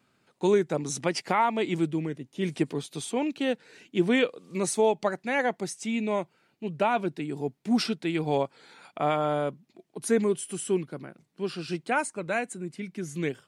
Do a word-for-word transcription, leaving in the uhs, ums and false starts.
коли там з батьками, і ви думаєте тільки про стосунки, і ви на свого партнера постійно ну, давите його, пушите його е, оцими от стосунками. Тому що життя складається не тільки з них.